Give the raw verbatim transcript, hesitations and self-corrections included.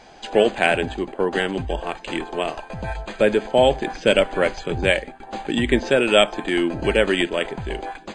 scroll pad into a programmable hotkey as well. By default, it's set up for expose, but you can set it up to do whatever you'd like it to.